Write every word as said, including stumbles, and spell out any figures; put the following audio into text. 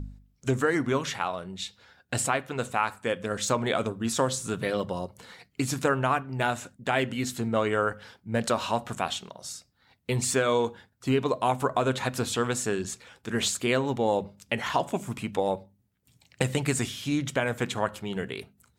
The very real challenge, aside from the fact that there are so many other resources available, is that there are not enough diabetes familiar mental health professionals. And so to be able to offer other types of services that are scalable and helpful for people, I think is a huge benefit to our community.